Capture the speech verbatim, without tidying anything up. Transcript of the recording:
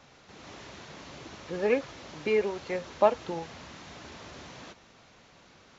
Взрыв в Бейруте, в порту.